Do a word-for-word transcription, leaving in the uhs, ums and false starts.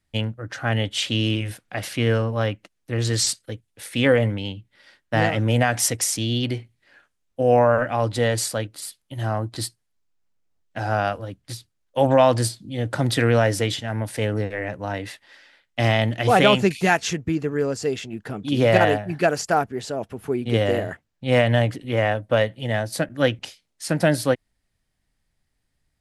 or trying to achieve, I feel like there's this like fear in me that I Yeah. may not succeed or I'll just like, s- you know, just uh like just overall just, you know, come to the realization I'm a failure at life. And I Well, I don't think think, that should be the realization you come to. You gotta you yeah, gotta stop yourself before you get yeah, there. yeah, no, ex- yeah, but you know, so, like sometimes like